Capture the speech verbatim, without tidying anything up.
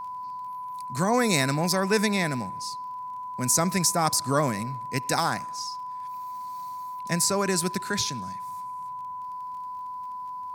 Growing animals are living animals. When something stops growing, it dies. And so it is with the Christian life.